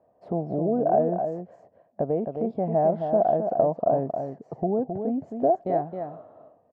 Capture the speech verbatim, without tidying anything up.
sowohl als weltlicher Herrscher als auch als Hohepriester. Ja.